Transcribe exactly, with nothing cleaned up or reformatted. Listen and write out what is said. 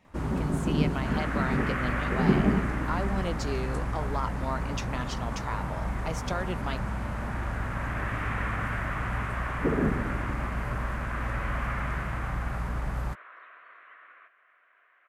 I can see in my head where I'm getting in my way. I want to do a lot more international travel. I started my